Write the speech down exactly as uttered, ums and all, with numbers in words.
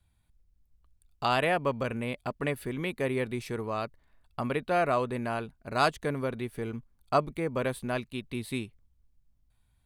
ਆਰੀਆ ਬੱਬਰ ਨੇ ਆਪਣੇ ਫਿਲਮੀ ਕੈਰੀਅਰ ਦੀ ਸ਼ੁਰੂਆਤ ਅੰਮ੍ਰਿਤਾ ਰਾਓ ਦੇ ਨਾਲ ਰਾਜ ਕੰਵਰ ਦੀ ਫਿਲਮ ਅਬ ਕੇ ਬਰਸ ਨਾਲ ਕੀਤੀ ਸੀ।